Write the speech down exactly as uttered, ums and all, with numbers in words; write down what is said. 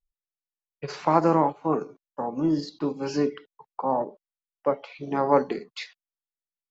His father often promised to visit or call, but he never did.